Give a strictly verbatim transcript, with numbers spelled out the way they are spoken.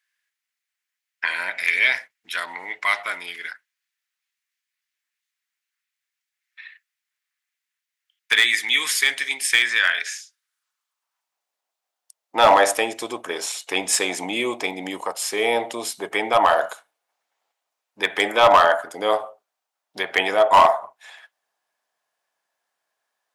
Ah, é? Jamon Pata Negra. Três mil cento e vinte e seis reais. Não, mas tem de todo o preço. Tem de seis mil, tem de mil e quatrocentos, depende da marca. Depende da marca, entendeu? Depende da. Ó,